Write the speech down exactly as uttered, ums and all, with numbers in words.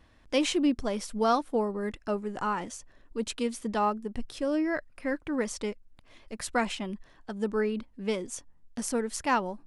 They should be placed well forward over the eyes, which gives the dog the peculiar characteristic expression of the breed, viz., a sort of scowl.